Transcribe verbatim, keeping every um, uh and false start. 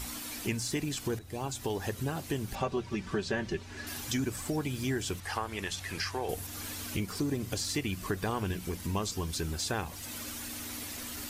In cities where the gospel had not been publicly presented due to forty years of communist control, including a city predominant with Muslims in the south.